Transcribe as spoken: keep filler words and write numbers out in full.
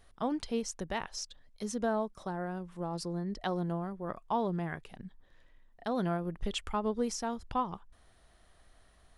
Own taste the best. Isabel, Clara, Rosalind, Eleanor were all American. Eleanor would pitch probably Southpaw.